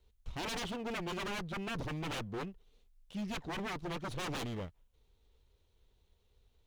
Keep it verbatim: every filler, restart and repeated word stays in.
থালা বাসনগুলো মেজে দেওয়ার জন্য ধন্যবাদ বোন। কি যে করবো তোমাকে ছাড়া জানি না।